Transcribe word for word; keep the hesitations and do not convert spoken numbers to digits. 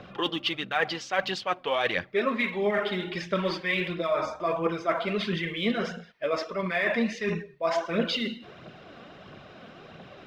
produtividade satisfatória. Pelo vigor que, que estamos vendo das lavouras aqui no sul de Minas, elas prometem ser bastante